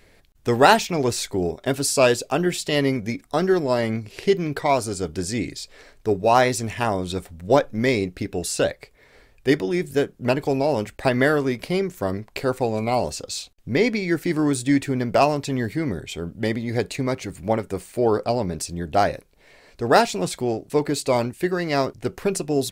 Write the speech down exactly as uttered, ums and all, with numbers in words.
The rationalist school emphasized understanding the underlying hidden causes of disease, the whys and hows of what made people sick. They believed that medical knowledge primarily came from careful analysis. Maybe your fever was due to an imbalance in your humors, or maybe you had too much of one of the four elements in your diet. The rationalist school focused on figuring out the principles